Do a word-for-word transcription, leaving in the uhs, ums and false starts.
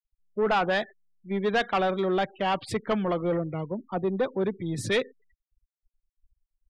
കൂടാതെ വിവിധ കളറിലുള്ള ക്യാപ്സിക്കം മുളകുകൾ ഉണ്ടാകും. അതിൻ്റെ ഒരു പീസ്